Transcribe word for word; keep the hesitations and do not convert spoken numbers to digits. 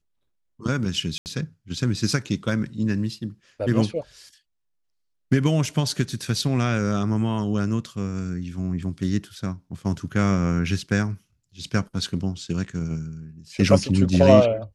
Ouais, ben, je, je sais, je sais, mais c'est ça qui est quand même inadmissible. Bah, mais bien bon. sûr. Mais bon, je pense que de toute façon, là, à un moment ou à un autre, euh, ils vont, ils vont payer tout ça. Enfin, en tout cas, euh, j'espère. J'espère parce que bon, c'est vrai que Je ces sais pas gens si qui nous tu dirigent. crois. euh,